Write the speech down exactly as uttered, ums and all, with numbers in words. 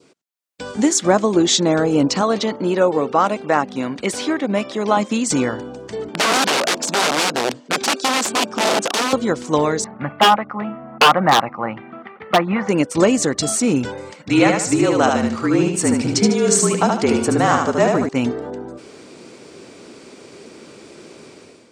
This revolutionary Intelligent Neato robotic vacuum is here to make your life easier. Meticulously cleans all of your floors methodically, automatically. By using its laser to see, the X V eleven creates and continuously updates a map of everything